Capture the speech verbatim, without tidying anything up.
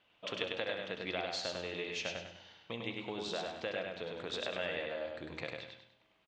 hogy a teremtett világ szemlélése mindig hozzánk, teremtőnkhöz emelje lelkünket.